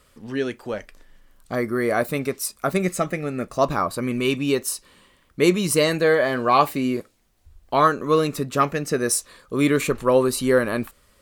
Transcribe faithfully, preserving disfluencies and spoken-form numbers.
really quick. I agree. I think it's I think it's something in the clubhouse. I mean, maybe it's maybe Xander and Rafi aren't willing to jump into this leadership role this year and, and